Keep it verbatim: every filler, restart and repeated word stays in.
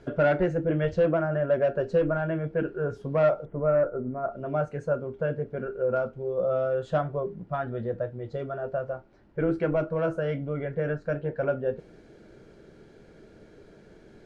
पराठे से फिर मैं चाय बनाने लगा था। चाय बनाने में फिर सुबह सुबह नमाज के साथ उठता था, फिर रात को शाम को पाँच बजे तक मैं चाय बनाता था। फिर उसके बाद थोड़ा सा एक दो घंटे रेस्ट करके क्लब जाते।